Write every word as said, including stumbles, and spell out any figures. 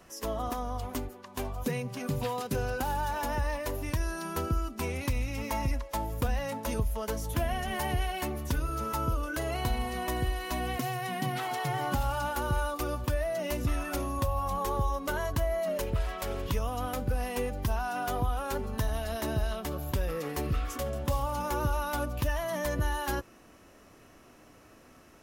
Thank you for the life you give. Thank you for the strength to live. I will praise you all my day. Your great power never fades. What can I